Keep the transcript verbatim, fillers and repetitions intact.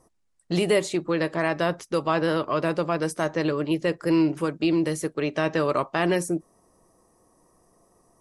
leadership-ul de care a dat dovadă, au dat dovadă Statele Unite când vorbim de securitate europeană. Sunt